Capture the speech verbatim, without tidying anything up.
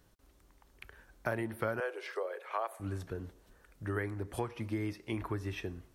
An inferno destroyed half of Lisbon during the Portuguese Inquisition.